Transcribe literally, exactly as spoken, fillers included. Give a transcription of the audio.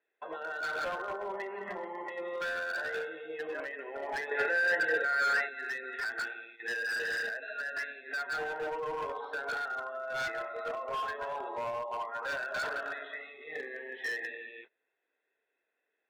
وما نقموا منهم إلا أن يؤمنوا بالله العزيز الحميد الذي له ملك السماوات والأرض والله على كل شيء شهيد.